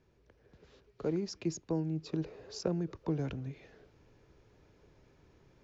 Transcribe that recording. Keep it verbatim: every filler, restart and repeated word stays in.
корейский исполнитель самый популярный